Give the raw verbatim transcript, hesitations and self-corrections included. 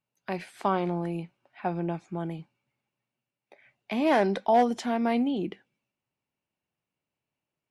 I finally have enough money. And all the time I need.